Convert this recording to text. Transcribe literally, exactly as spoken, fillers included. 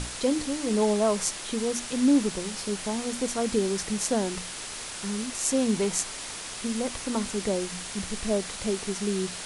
Gentle in all else, she was immovable so far as this idea was concerned, and, seeing this, he let the matter go, and prepared to take his leave.